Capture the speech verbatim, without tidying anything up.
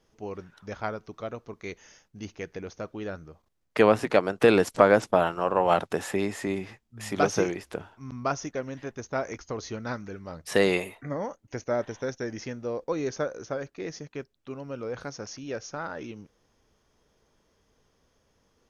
por dejar a tu carro porque dice que te lo está cuidando. Que básicamente les pagas para no robarte. Sí, sí, sí los he Basi- visto. Básicamente te está extorsionando el man. Sí, ¿No? Te está, te está este, diciendo, oye, sa- ¿sabes qué? Si es que tú no me lo dejas así, asá, y